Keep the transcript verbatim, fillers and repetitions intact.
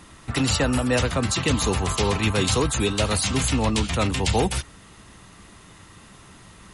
Teknisianina miaraka amintsika amin'izao vaovao riva izao Joel Rasilofo no hanolotra ny vaovao.